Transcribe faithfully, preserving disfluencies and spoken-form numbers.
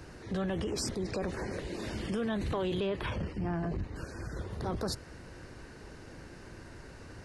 Doon nag-i-sticker. Doon ang toilet. Yan. Tapos